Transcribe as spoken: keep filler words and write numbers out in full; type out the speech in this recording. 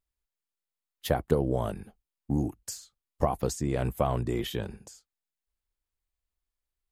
Chapter one. Roots, Prophecy and Foundations.